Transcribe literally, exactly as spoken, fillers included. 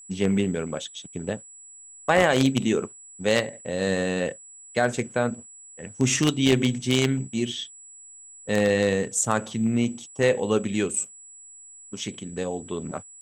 diyeceğimi bilmiyorum başka şekilde. Bayağı iyi biliyorum ve e, gerçekten huşu diyebileceğim bir e, sakinlikte olabiliyorsun bu şekilde olduğunda.